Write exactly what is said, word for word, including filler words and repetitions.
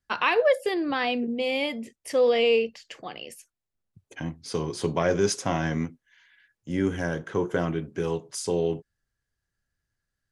I was in my mid to late twenties. Okay, so so by this time, you had co-founded, built, sold